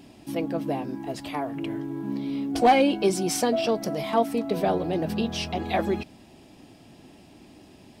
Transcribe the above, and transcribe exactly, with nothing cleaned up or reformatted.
think of them as character. Play is essential to the healthy development of each and every